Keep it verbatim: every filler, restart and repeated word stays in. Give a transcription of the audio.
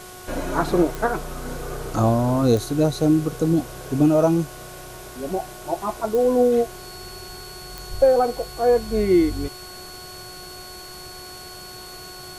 Langsung kan. Oh ya sudah, saya bertemu. Di mana orangnya? Ya mau mau apa dulu? Telan kok kayak gini.